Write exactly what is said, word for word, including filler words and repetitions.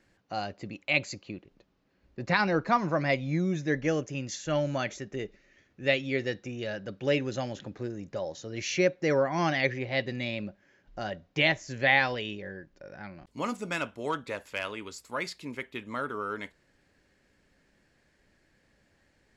uh, to be executed. The town they were coming from had used their guillotines so much that the that year that the uh, the blade was almost completely dull. So the ship they were on actually had the name uh, Death's Valley, or I don't know. One of the men aboard Death Valley was thrice convicted murderer and